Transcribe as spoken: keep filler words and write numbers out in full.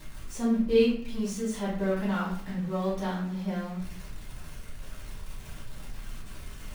Some big pieces had broken off and rolled down the hill.